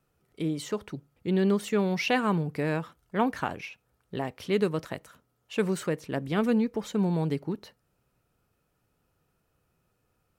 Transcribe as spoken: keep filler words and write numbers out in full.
Et surtout, une notion chère à mon cœur, l'ancrage, la clé de votre être. Je vous souhaite la bienvenue pour ce moment d'écoute.